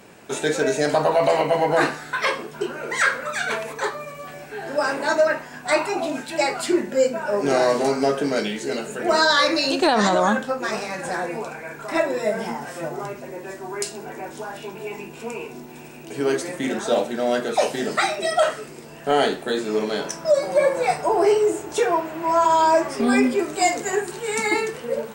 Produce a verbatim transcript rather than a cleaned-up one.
Sticks in his hand. Bum, bum, bum, bum, bum, bum. Well, another one. I think you get too big over. No, no, not too many. He's gonna freak. Well, I mean, you can have another I don't one. Want to put my hands on it. Cut it in half. He likes to feed himself. He don't like us to feed him. Hi, you crazy little man. Oh, he's too much. Where'd you get this kid?